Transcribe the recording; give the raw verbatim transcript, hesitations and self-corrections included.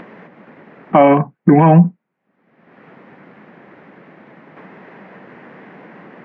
Ờ, đúng không?